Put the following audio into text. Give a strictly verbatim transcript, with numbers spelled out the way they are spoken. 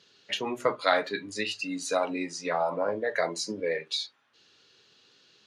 verbreiteten sich die Salesianer in der ganzen Welt.